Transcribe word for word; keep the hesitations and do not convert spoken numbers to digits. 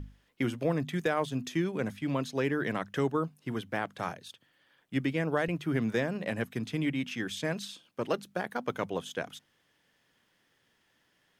He was born in two thousand two, and a few months later, in October, he was baptized. You began writing to him then and have continued each year since, but let's back up a couple of steps.